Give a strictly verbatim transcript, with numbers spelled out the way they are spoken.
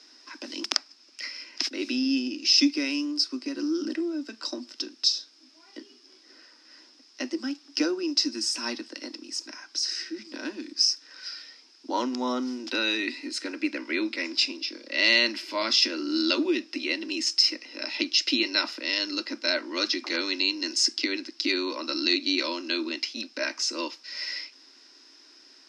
happening. Maybe Shugains will get a little overconfident. And, and they might go into the side of the enemy's maps. Who knows? one one, though, is going to be the real game changer. And Fasha lowered the enemy's t uh, H P enough. And look at that, Roger going in and securing the kill on the Luyi. Oh no, and he backs off.